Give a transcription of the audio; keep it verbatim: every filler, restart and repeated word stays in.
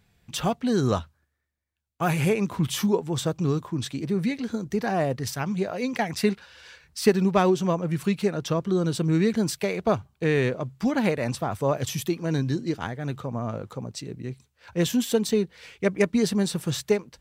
topleder og have en kultur, hvor sådan noget kunne ske. Og det er jo i virkeligheden det, der er det samme her. Og en gang til ser det nu bare ud som om, at vi frikender toplederne, som jo i virkeligheden skaber øh, og burde have et ansvar for, at systemerne ned i rækkerne kommer, kommer til at virke. Og jeg synes sådan set, jeg, jeg bliver simpelthen så forstemt,